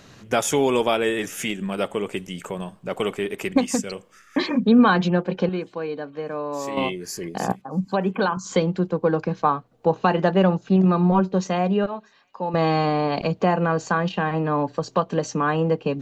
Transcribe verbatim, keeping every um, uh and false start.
Da solo vale il film, da quello che dicono, da quello che, che dissero. Immagino perché lui poi è davvero Sì, sì, sì. eh, un fuori classe in tutto quello che fa. Può fare davvero un film molto serio come Eternal Sunshine of a Spotless Mind, che